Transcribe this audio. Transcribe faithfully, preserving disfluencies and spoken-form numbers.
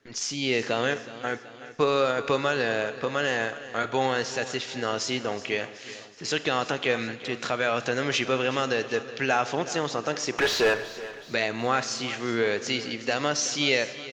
Si, euh, quand même, un, pas, un- pas mal, euh, pas mal euh, un bon incitatif financier. Donc, euh, c'est sûr qu'en tant que, euh, que travailleur autonome, j'ai pas vraiment de, de plafond. Tu sais, on s'entend que c'est plus, euh, ben moi, si je veux, euh, tu sais, évidemment, si, euh,